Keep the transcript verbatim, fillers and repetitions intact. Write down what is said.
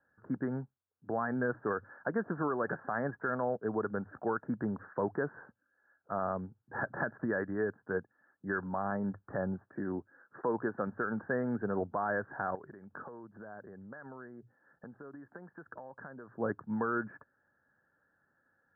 scorekeeping blindness, or I guess if it were like a science journal, it would have been scorekeeping focus. Um, that, that's the idea. It's that your mind tends to focus on certain things, and it'll bias how it encodes that in memory. And so these things just all kind of like merged